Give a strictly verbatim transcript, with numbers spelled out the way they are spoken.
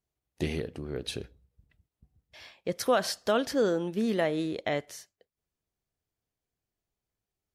det her, du hører til? Jeg tror, at stoltheden hviler i, at